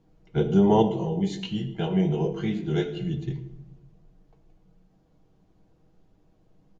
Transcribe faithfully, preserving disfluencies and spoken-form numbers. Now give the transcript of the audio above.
La demande en whisky permet une reprise de l'activité.